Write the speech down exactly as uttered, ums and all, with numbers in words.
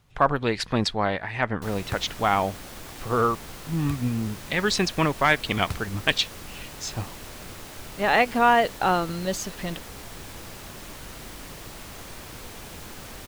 probably explains why I haven't really touched WoW for mm, ever since one oh five came out, pretty much. So. Yeah, I got um, Mists of Pandaria.